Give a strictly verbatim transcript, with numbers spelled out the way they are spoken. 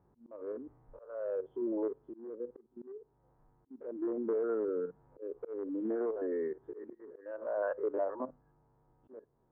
para su actividad respectiva y también ver eh, el número de, de que se gana el arma.